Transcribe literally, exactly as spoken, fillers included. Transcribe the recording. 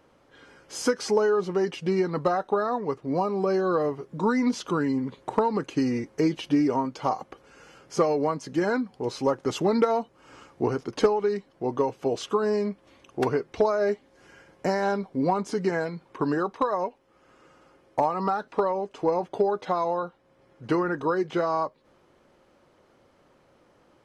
Six layers of H D in the background with one layer of green screen chroma key H D on top. So once again, we'll select this window, we'll hit the tilde, we'll go full screen, we'll hit play, and once again, Premiere Pro on a Mac Pro twelve core tower, doing a great job.